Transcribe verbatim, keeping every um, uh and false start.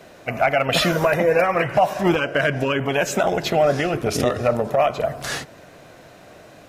I got a machine in my hand, and I'm going to puff through that bad boy, but that's not what you want to do with this type of project.